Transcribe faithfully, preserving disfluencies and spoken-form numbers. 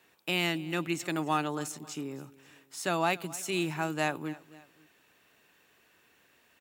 and nobody's going to want to listen to you. So I could see how that would